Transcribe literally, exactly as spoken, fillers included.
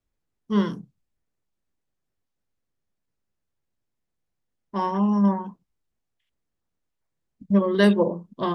嗯，哦，有 label，